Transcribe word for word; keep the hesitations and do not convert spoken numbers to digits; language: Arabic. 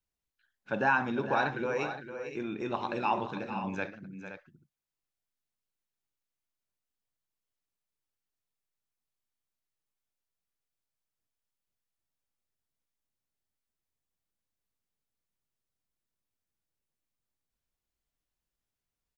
فده عامل لكم عارف اللي هو ايه، ايه ال- إيه الع- إيه العبط اللي احنا بنذاكره.